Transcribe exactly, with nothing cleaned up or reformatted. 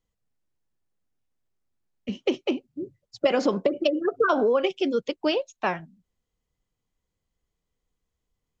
Pero son pequeños favores que no te cuestan.